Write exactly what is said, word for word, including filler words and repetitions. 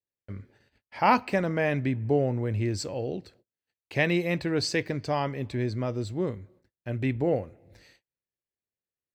How can a man be born when he is old? Can he enter a second time into his mother's womb and be born?